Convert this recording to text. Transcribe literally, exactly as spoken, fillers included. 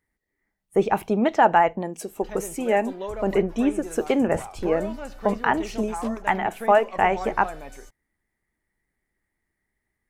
Sich auf die Mitarbeitenden zu fokussieren und in diese zu investieren, um anschließend eine erfolgreiche Ab